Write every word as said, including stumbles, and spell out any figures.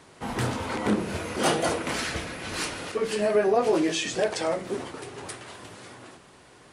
We didn't have any leveling issues that time.